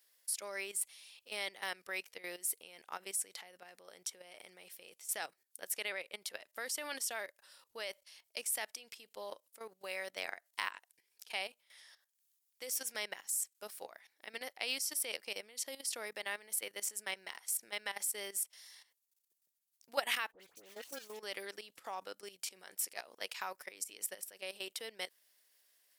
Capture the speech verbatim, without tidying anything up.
stories and um, breakthroughs, and obviously tie the Bible into it and my faith. So let's get it right into it. First, I want to start with accepting people for where they're at. Okay, this was my mess before. I'm gonna. I used to say, okay, I'm gonna tell you a story, but now I'm gonna say this is my mess. My mess is what happened to me. This was literally probably two months ago. Like, how crazy is this? Like, I hate to admit,